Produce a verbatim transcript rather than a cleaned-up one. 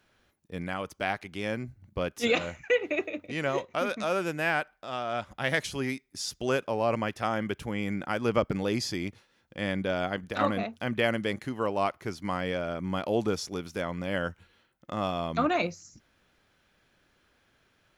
and now it's back again. But, yeah. uh, you know, other, other than that, uh, I actually split a lot of my time between, I live up in Lacey, and uh, I'm down okay. in I'm down in Vancouver a lot because my uh, my oldest lives down there. Um, oh, nice.